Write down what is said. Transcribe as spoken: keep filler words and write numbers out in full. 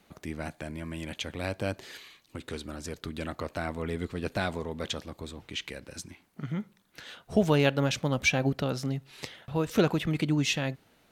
aktívá tenni, amennyire csak lehetett, hogy közben azért tudjanak a távol lévők, vagy a távolról becsatlakozók is kérdezni. Uh-huh. Hova érdemes manapság utazni? Hogy, főleg, hogyha mondjuk egy újság